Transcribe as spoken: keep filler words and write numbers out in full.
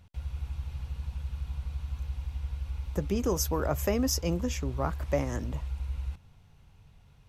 The Beatles were a famous English rock band.